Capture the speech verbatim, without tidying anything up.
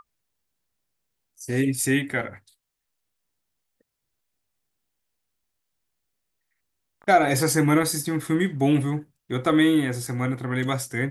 Sei, sei, cara. Cara, essa semana eu assisti um filme bom, viu? Eu também, essa semana, eu trabalhei bastante.